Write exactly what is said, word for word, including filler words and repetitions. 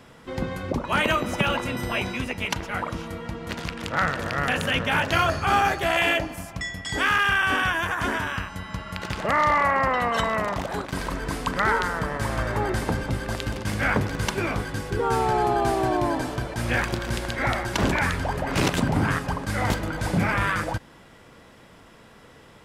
Why don't skeletons play music in church? Because they got no organs! Ah! No!